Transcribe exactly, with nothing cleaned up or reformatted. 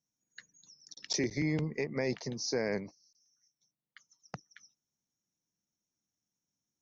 To whom it may concern.